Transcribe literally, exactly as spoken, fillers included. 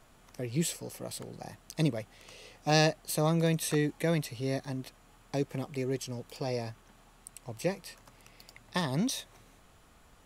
very useful for us all there. Anyway, uh, so I'm going to go into here and open up the original player object, and